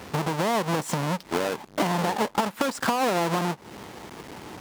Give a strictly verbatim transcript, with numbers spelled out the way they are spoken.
with the red missing. Right. And uh, our first caller, I want to